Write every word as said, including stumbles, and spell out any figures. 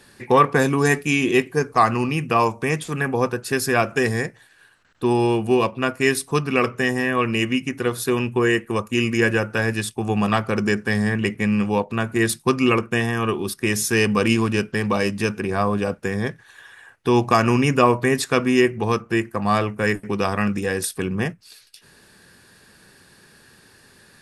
एक और पहलू है कि एक कानूनी दांवपेच उन्हें बहुत अच्छे से आते हैं। तो वो अपना केस खुद लड़ते हैं और नेवी की तरफ से उनको एक वकील दिया जाता है जिसको वो मना कर देते हैं, लेकिन वो अपना केस खुद लड़ते हैं और उस केस से बरी हो जाते हैं, बाइज्जत रिहा हो जाते हैं। तो कानूनी दांवपेच का भी एक बहुत एक कमाल का एक उदाहरण दिया है इस फिल्म में।